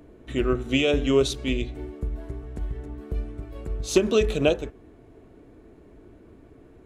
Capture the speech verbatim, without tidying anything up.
computer via U S B. Simply connect the